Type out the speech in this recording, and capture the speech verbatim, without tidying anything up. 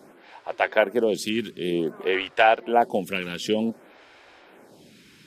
Atacar, quiero decir, eh, evitar la conflagración